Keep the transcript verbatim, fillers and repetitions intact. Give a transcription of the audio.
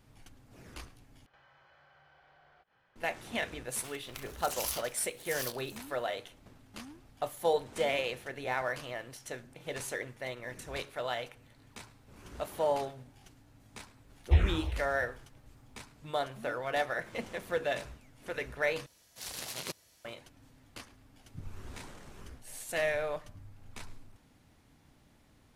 That can't be the solution to a puzzle, to like sit here and wait for like a full day for the hour hand to hit a certain thing, or to wait for like a full week or month or whatever for the for the gray point. So